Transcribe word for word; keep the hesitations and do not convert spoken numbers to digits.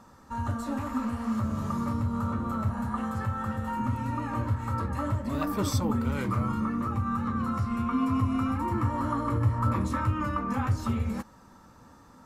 Yeah, that feels so good, bro.